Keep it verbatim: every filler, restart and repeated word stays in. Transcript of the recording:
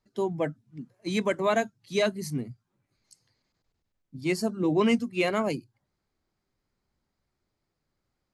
तो बट ये बंटवारा किया किसने? ये सब लोगों ने तो किया ना भाई।